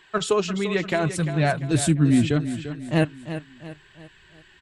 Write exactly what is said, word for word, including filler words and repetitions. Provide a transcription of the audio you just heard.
our social media accounts simply at The Super View Show. And, and, and